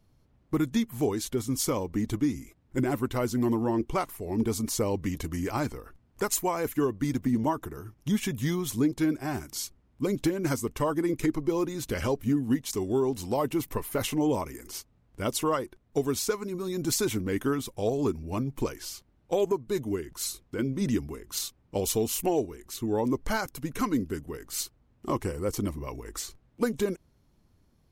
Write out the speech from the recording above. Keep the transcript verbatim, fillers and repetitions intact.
But a deep voice doesn't sell B two B, and advertising on the wrong platform doesn't sell B two B either. That's why if you're a B two B marketer, you should use LinkedIn Ads. LinkedIn has the targeting capabilities to help you reach the world's largest professional audience. That's right, over seventy million decision makers all in one place. All the big wigs, then medium wigs, also small wigs who are on the path to becoming big wigs. Okay, that's enough about wigs. LinkedIn